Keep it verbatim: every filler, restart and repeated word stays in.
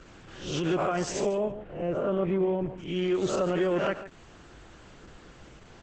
żeby państwo stanowiło i ustanawiało tak